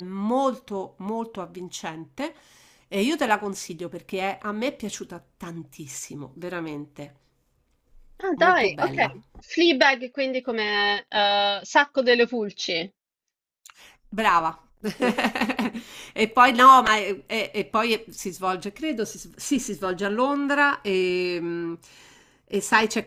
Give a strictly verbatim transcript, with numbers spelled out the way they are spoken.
molto molto avvincente e io te la consiglio perché è, a me è piaciuta tantissimo, veramente Ah, molto dai, bella. ok. Fleabag quindi come eh, Sacco delle Pulci. Brava. E poi no, ma è- è- e poi si svolge, credo, si, sì, si svolge a Londra e, mm, e sai, c'è